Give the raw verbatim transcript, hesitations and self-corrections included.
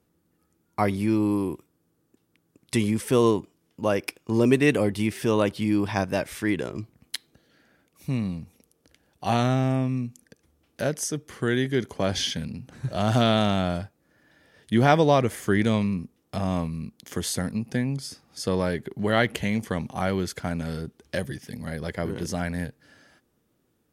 are you, do you feel like limited, or do you feel like you have that freedom? Hmm. Um, that's a pretty good question. Uh, you have a lot of freedom um, for certain things. So like where I came from, I was kind of everything, right? Like I would right. design it.